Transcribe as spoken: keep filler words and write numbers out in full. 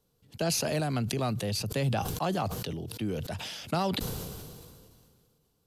tässä elämäntilanteessa tehdä ajattelutyötä. Nauti